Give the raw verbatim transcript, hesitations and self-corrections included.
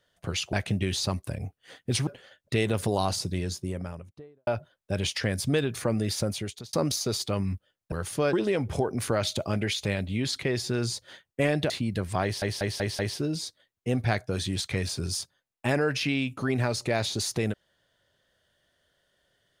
per square that can do something. It's data velocity is the amount of data that is transmitted from these sensors to some system per foot. Really important for us to understand use cases and T devices impact those use cases. Energy, greenhouse gas sustainability.